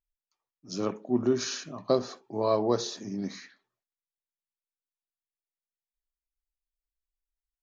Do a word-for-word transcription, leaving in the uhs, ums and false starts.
Зэрыкъулыш ӏэф ыугъэ ос иных.